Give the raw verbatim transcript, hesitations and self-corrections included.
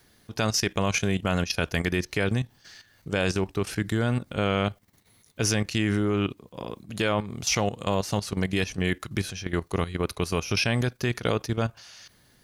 Utána szépen lassan így már nem is lehet engedélyt kérni, verzióktól függően. Ezen kívül ugye a Samsung meg ilyesmiük biztonsági okokra hivatkozva sose engedték relatíve,